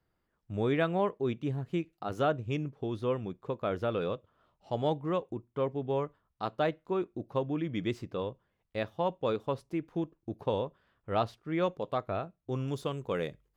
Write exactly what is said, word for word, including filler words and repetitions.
মৈৰাঙৰ ঐতিহাসিক আজাদ হিন্দ ফৌজৰ মুখ্য কাৰ্যালয়ত সমগ্ৰ উত্তৰ-পূবৰ আটাইতকৈ ওখ বুলি বিবেচিত এশ পঁইষষ্ঠি ফুট ওখ ৰাষ্ট্ৰীয় পতাকা উন্মোচন কৰে